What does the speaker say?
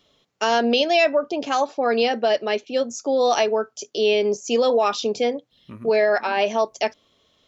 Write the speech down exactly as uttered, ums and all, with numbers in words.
Um, mainly I've worked in California, but my field school, I worked in Selah, Washington, mm-hmm. where I helped ex-